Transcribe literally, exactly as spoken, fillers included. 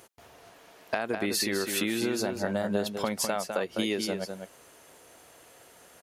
Adebisi refuses and Hernandez points out that he is in a